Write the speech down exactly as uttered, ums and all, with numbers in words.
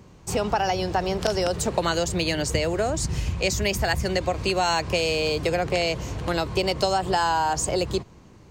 Para el ayuntamiento de ocho coma dos millones de euros. Es una instalación deportiva que yo creo que bueno, tiene todas las el equipo